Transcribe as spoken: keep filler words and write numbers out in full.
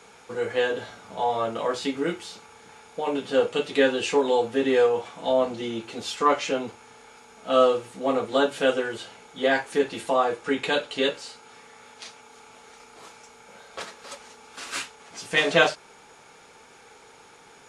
head on R C groups. Wanted to put together a short little video on the construction of one of Leadfeather's Yak fifty-five pre-cut kits. It's a fantastic